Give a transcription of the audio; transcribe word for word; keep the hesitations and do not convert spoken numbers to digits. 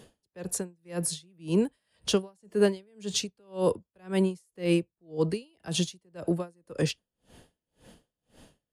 percent viac živín, čo vlastne teda neviem, že či to pramení z tej pôdy a že či teda u vás je to ešte